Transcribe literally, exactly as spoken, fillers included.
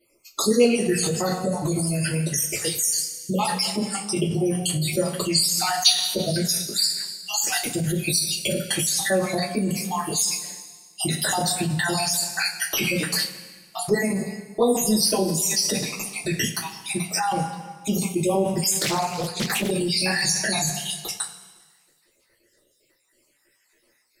Clearly, the survival government is place. Black connected board to develop research for the resource. Outside the research to discover in the forest. And the cards being cast and activated. Then, once installed system, the people in the town, even without this card, what the clearly has present.